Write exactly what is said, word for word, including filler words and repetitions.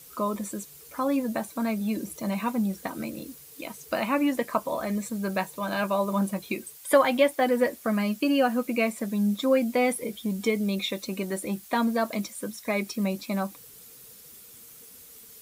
go, this is probably the best one I've used, and I haven't used that many. Yes, but I have used a couple, and this is the best one out of all the ones I've used. So I guess that is it for my video. I hope you guys have enjoyed this. If you did, make sure to give this a thumbs up and to subscribe to my channel.